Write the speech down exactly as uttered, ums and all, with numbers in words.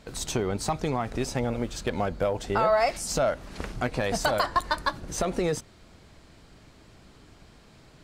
It's two, and something like this. Hang on, let me just get my belt here. All right. So, okay, so something is